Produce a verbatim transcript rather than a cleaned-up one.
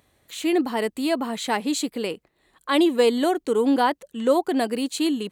क्षीण भारतीय भाषाही शिकले आणि वेल्लोर तुरुंगात लोकनगरीची लिपी